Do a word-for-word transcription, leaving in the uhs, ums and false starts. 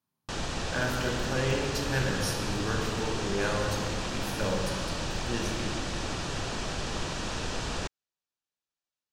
After playing tennis in virtual reality, he felt dizzy.